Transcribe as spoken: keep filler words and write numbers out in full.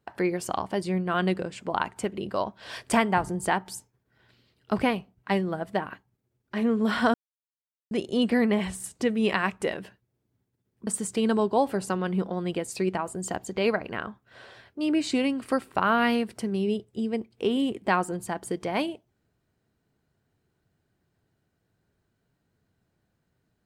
for yourself as your non-negotiable activity goal. ten thousand steps. Okay, I love that. I love the eagerness to be active. A sustainable goal for someone who only gets three thousand steps a day right now. Maybe shooting for five to maybe even eight thousand steps a day.